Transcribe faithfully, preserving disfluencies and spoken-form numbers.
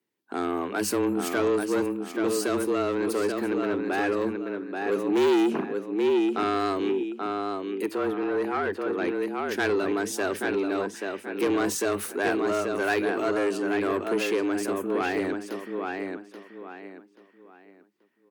Um, as someone who struggles um, with, with self-love, and it's always kind of been a battle with me, with me, um, um, it's always been really hard to like try to love myself and, you know, give myself that love that I give others, and, you know, appreciate myself for who I am.